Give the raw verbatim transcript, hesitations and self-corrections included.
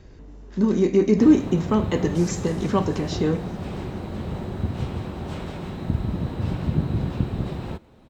No, you, you, you do it in front at the newsstand, in front of the cashier.